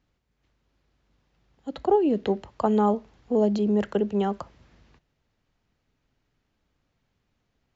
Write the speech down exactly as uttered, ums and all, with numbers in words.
открой ютуб канал владимир грибняк